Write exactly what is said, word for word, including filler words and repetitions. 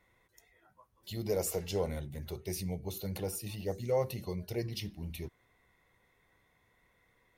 Chiude la stagione al ventottesimo posto in classifica piloti con tredici punti ottenuti.